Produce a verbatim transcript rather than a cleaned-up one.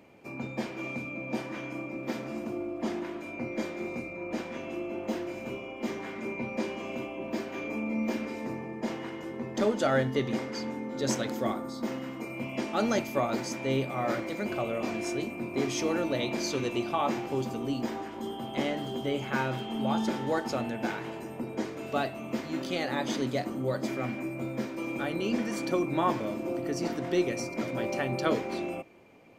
Toads are amphibians, just like frogs. Unlike frogs, they are a different color, obviously. They have shorter legs so that they hop opposed to leap, and they have lots of warts on their back, but you can't actually get warts from them. I named this toad Mambo because he's the biggest of my ten toads.